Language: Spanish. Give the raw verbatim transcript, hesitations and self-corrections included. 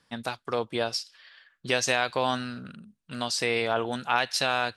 herramientas propias, ya sea con, no sé, algún hacha